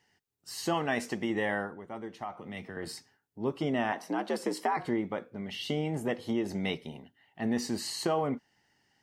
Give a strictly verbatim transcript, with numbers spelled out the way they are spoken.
so nice to be there with other chocolate makers, looking at not just his factory, but the machines that he is making. And this is so important.